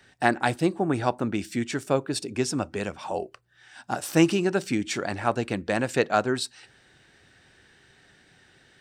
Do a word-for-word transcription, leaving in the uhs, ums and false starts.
And I think when we help them be future-focused, it gives them a bit of hope. Uh, thinking of the future and how they can benefit others